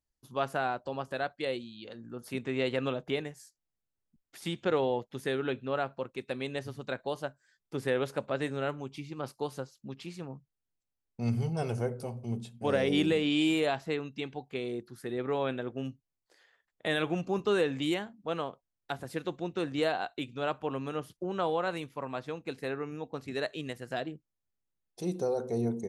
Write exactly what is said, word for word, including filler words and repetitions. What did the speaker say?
vas a tomas terapia y el siguiente día ya no la tienes. Sí, pero tu cerebro lo ignora porque también eso es otra cosa. Tu cerebro es capaz de ignorar muchísimas cosas, muchísimo. Ujú, en efecto, mucho, Por ahí eh, leí hace un tiempo que tu cerebro en algún, en algún punto del día, bueno, hasta cierto punto del día ignora por lo menos una hora de información que el cerebro mismo considera innecesario. sí, todo aquello que